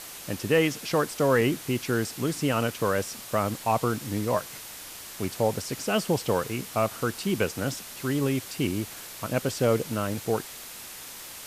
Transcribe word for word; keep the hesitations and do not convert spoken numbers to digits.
And today's short story features Luciana Torres from Auburn, New York. We told the successful story of her tea business, Three Leaf Tea, on episode nine forty.